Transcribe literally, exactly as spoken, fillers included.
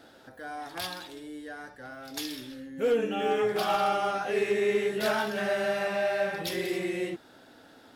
Kahayakami Hunakayane